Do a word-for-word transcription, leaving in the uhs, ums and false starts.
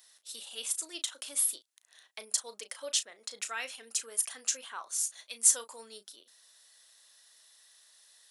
He hastily took his seat and told the coachman to drive him to his country house in Sokolniki.